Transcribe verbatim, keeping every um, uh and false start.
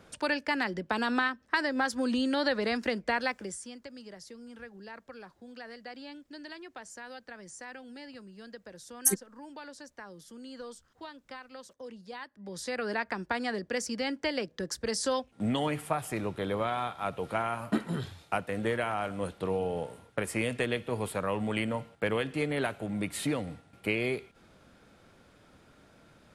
por el Canal de Panamá. Además, Mulino deberá enfrentar la creciente migración irregular por la jungla del Darién, donde el año pasado atravesaron medio millón de personas rumbo a los Estados Unidos. Juan Carlos Orillat, vocero de la campaña del presidente electo, expresó: no es fácil lo que le va a tocar atender a nuestro presidente electo José Raúl Mulino, pero él tiene la convicción que